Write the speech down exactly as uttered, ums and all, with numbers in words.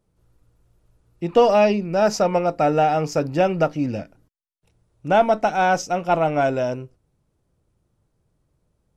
Ito ay nasa mga talaang sadyang dakila, na mataas ang karangalan